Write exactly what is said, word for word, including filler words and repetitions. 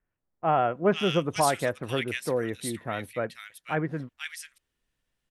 Uh, listeners uh, of the podcast have heard this story a few times, but I was in